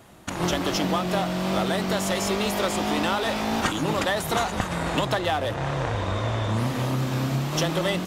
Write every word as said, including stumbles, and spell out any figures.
centocinquanta, rallenta, sei sinistra sul finale, in uno destra, non tagliare. centoventi.